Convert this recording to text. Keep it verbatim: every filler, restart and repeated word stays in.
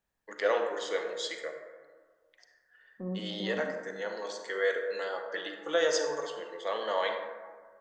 porque era un curso de música. Y era que Ujú. teníamos que ver una película y hacer un resumen, o sea, una vaina.